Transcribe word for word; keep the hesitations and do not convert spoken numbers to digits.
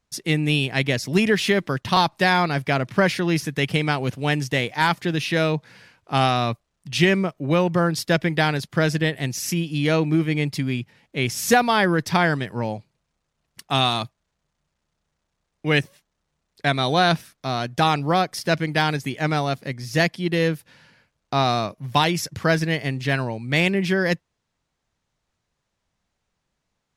in the, I guess, leadership or top down. I've got a press release that they came out with Wednesday after the show. Uh, Jim Wilburn stepping down as president and C E O, moving into a, a semi-retirement role uh, with M L F. Uh, Don Ruck stepping down as the M L F executive uh, vice president and general manager at